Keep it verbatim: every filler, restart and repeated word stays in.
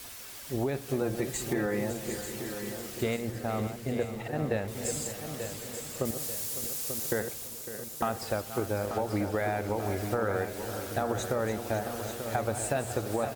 with lived experience, gaining some independence from the concept or the what we read, what we heard. Now we're starting to have a sense of what